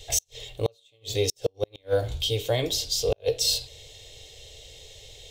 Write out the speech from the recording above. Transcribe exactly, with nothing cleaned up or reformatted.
And let's change these to linear keyframes so that it's